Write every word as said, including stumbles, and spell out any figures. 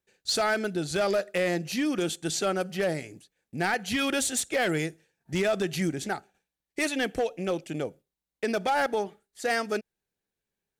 Simon the Zealot, and Judas, the son of James. Not Judas Iscariot, the other Judas. Now, here's an important note to note. In the Bible, Sam Van